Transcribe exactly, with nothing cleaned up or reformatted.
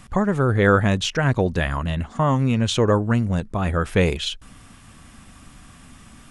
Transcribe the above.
Part of her hair had straggled down and hung in a sort of ringlet by her face.